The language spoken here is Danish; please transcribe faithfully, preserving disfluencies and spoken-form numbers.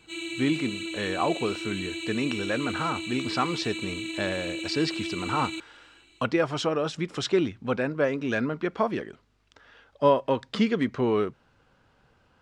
hvilken øh, afgrødefølge den enkelte landmand har, hvilken sammensætning af, af sædskiftet man har. Og derfor så er det også vidt forskelligt, hvordan hver enkelt landmand bliver påvirket. Og, og kigger vi på